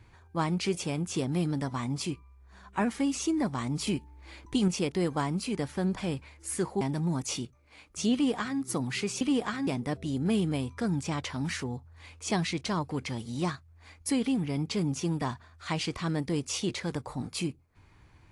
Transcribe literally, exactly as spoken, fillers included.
玩之前姐妹们的玩具，而非新的玩具，并且对玩具的分配似乎的默契。吉利安总是吉利安演得比妹妹更加成熟，像是照顾者一样。最令人震惊的还是他们对汽车的恐惧。